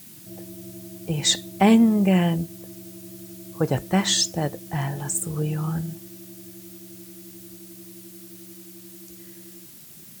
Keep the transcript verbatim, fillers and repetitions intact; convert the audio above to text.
és engedd, hogy a tested ellazuljon.